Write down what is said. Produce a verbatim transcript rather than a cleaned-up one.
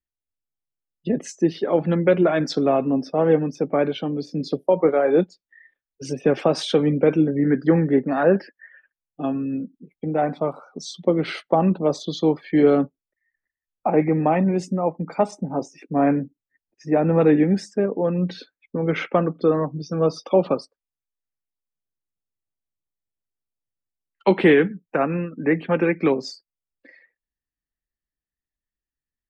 jetzt dich auf einen Battle einzuladen. Und zwar, wir haben uns ja beide schon ein bisschen so vorbereitet. Das ist ja fast schon wie ein Battle wie mit Jung gegen Alt. Ähm, ich bin da einfach super gespannt, was du so für Allgemeinwissen auf dem Kasten hast. Ich meine, das ist ja nur mal der Jüngste und ich bin mal gespannt, ob du da noch ein bisschen was drauf hast. Okay, dann leg ich mal direkt los.